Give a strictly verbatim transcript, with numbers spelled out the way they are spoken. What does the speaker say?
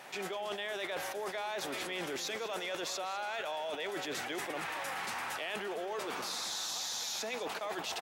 Going there, they got four guys, which means they're singled on the other side. Oh, they were just duping them. Andrew Ord with the single coverage